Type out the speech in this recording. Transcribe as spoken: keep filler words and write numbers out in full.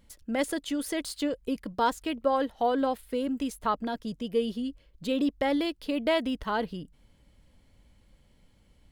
Massachusetts च इक basketball hall of fame दी स्थापना कीती गेई ही, जेह्‌ड़ी पैह्‌ले खेढै दी थाह्‌र ही।